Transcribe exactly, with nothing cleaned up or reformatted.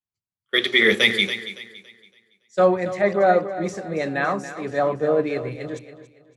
Great to be here. Thank you. So Integra recently announced the availability of the industry